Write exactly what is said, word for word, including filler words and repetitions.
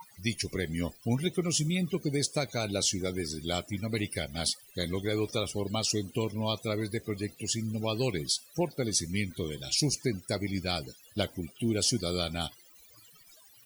Dicho premio, un reconocimiento que destaca a las ciudades latinoamericanas que han logrado transformar su entorno a través de proyectos innovadores, fortalecimiento de la sustentabilidad, la cultura ciudadana